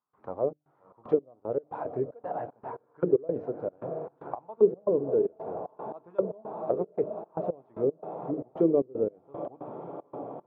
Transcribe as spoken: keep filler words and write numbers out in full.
다가 국정감사를 받을 거냐 말 거냐 그런 논란이 있었잖아요. 안 받아도 상관없는 자리였어요. 아, 대장동 아깝게 하셔가지고 그 국정감사장에서 돈